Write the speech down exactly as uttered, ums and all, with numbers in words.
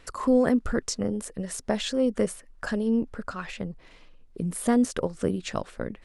Cool impertinence, and especially this cunning precaution, incensed old Lady Chelford.